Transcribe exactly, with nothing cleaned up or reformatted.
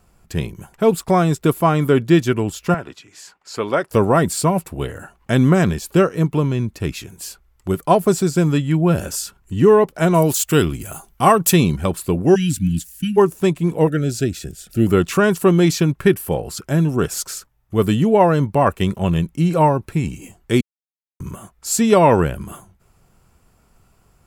team helps clients define their digital strategies, select the right software, and manage their implementations. With offices in the U S, Europe, and Australia, our team helps the world's most forward-thinking organizations through their transformation pitfalls and risks. Whether you are embarking on an E R P, A M, C R M,